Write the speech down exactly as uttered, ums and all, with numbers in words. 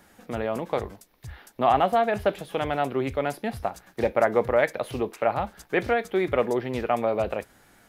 milionů korun. No a na závěr se přesuneme na druhý konec města, kde Pragoprojekt a SUDOP Praha vyprojektují prodloužení tramvajové trati.